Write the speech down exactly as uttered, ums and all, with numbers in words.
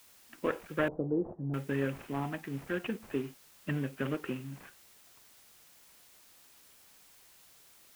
towards the resolution of the Islamic insurgency in the Philippines.